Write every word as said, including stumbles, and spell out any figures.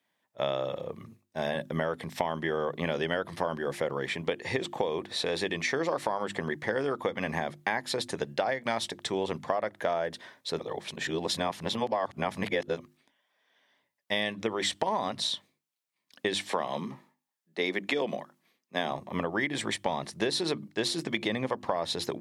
um, uh, American Farm Bureau, you know, the American Farm Bureau Federation. But his quote says, it ensures our farmers can repair their equipment and have access to the diagnostic tools and product guides so that they're get them. And the response is from David Gilmour. Now, I'm going to read his response. This is a this is the beginning of a process that